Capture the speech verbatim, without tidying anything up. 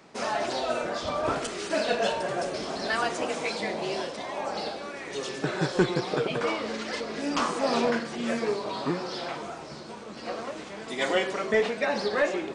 And I want to take a picture of you. You get ready for the paper, guys? You ready?